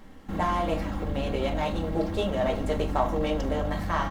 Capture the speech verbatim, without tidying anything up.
ได้เลยค่ะคุณเมย์เดี๋ยวยังไงอิงบุ๊กิ้งหรืออะไรอิงจะติดต่อคุณเมย์เหมือนเดิมนะคะ